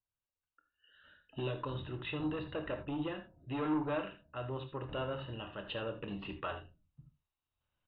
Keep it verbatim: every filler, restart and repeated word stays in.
La construcción de esta capilla dio lugar a dos portadas en la fachada principal.